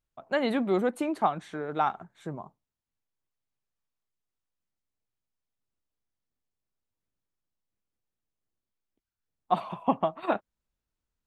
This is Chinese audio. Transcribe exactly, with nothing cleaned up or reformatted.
那你就比如说经常吃辣是吗？哦，